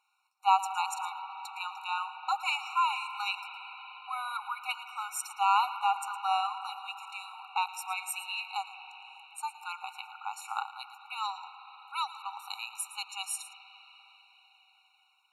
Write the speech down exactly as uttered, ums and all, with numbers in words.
That's when I start to be able to go, okay, hi, like, we're we're getting close to that, that's a low, like, we could do X, Y, Z, and so I can go to my favorite restaurant, like, real, real little things that just